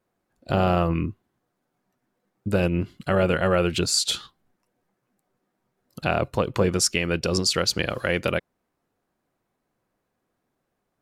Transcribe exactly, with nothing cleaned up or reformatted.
um, then I rather I rather just uh, play play this game that doesn't stress me out, right? That I